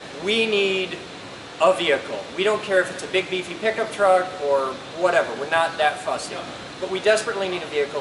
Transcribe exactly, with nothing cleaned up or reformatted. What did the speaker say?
We need a vehicle. We don't care if it's a big beefy pickup truck or whatever. We're not that fussy. But we desperately need a vehicle.